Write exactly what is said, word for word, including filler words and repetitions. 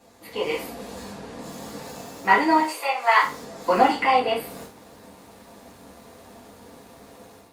付です。丸ノ内線はお乗り換えです。